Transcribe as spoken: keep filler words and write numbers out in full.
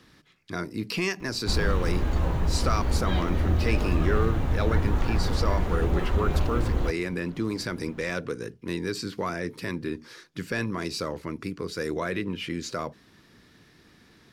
Now, you can't necessarily stop someone from taking your elegant piece of software, which works perfectly, and then doing something bad with it. I mean, this is why I tend to defend myself when people say, why didn't you stop